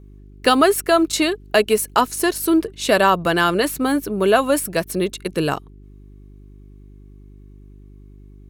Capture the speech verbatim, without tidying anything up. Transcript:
کم از کم چھِ أکِس افسر سُنٛد شراب بناونس منٛز مُلوَث گژھنٕچ اطلاع۔